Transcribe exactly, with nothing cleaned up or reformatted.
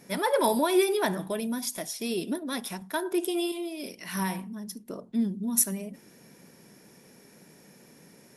や、まあでも思い出には残りましたし、まあまあ客観的に、はい。まあちょっと、うん、もうそれ、